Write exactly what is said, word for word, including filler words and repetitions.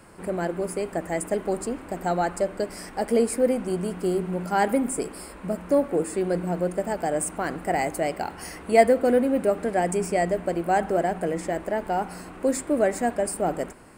मुख्य मार्गों से कथा स्थल पहुंची। कथावाचक अखिलेश्वरी दीदी के मुखारविंद से भक्तों को श्रीमद् भागवत कथा का रसपान कराया जाएगा। यादव कॉलोनी में डॉक्टर राजेश यादव परिवार द्वारा कलश यात्रा का पुष्प वर्षा कर स्वागत